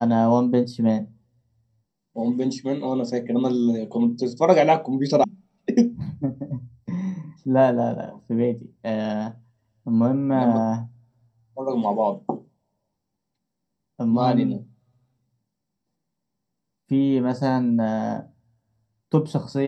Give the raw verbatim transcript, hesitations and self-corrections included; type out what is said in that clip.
انا وان بنش مان. وان بنش مان، اه انا فاكر انا اللي كنت بتتفرج عليه على الكمبيوتر. لا لا لا، في بيتي. آه المهم لما آه بنتفرج مع بعض. ما علينا. المهم في مثلا آه توب شخصية